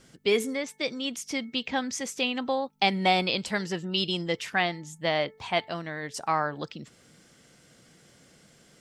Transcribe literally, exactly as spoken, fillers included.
business that needs to become sustainable, and then in terms of meeting the trends that pet owners are looking for.